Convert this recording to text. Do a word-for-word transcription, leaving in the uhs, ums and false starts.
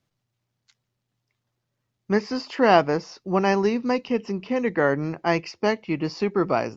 Missus Travis, when I leave my kids in kindergarten, I expect you to supervise